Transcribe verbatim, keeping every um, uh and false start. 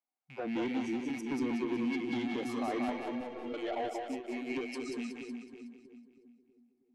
Daneben sind insbesondere die Ideen der Freiheit oder der Aufklärung wieder zu finden.